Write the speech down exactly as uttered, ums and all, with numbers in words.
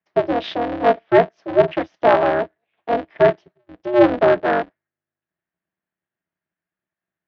edition with Fritz Wintersteller and Kurt Diemberger.